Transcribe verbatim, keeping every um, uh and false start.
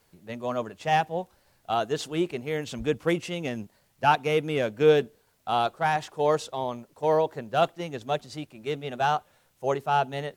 You've been going over to chapel uh, this week and hearing some good preaching, and Doc gave me a good uh, crash course on choral conducting, as much as he can give me in about forty-five minutes.